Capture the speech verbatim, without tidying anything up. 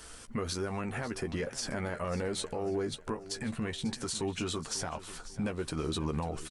Most of them were inhabited yet, and their owners always brought information to the soldiers of the South, never to those of the North.